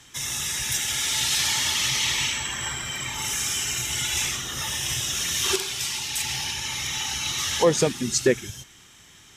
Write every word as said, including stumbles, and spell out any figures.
Or something sticky.